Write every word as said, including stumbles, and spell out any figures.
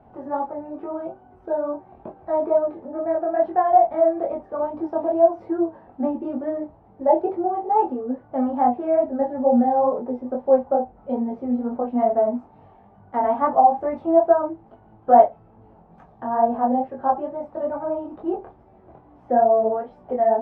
does not bring me joy, so I don't remember much about it, and it's going to somebody else who maybe will like it more than I do. And we have here The Miserable Mill. This is the fourth book in the series of Unfortunate Events, and I have all thirteen of them, but I have an extra copy of this that I don't really need to keep, so we're just gonna